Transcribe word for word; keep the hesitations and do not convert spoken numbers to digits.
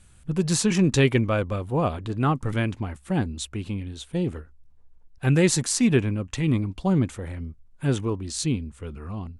But the decision taken by Bavois did not prevent my friends speaking in his favor, and they succeeded in obtaining employment for him, as will be seen further on.